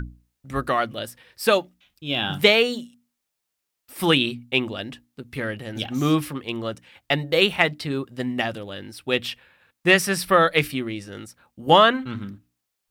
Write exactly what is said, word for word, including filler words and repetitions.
regardless. So yeah, they flee England. The Puritans yes. move from England, and they head to the Netherlands, which this is for a few reasons. One, mm-hmm.